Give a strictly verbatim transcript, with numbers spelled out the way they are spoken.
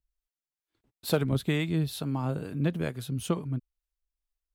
Så er det måske ikke så meget netværket som så, men